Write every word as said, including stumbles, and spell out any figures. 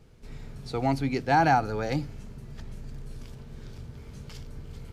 So once we get that out of the way,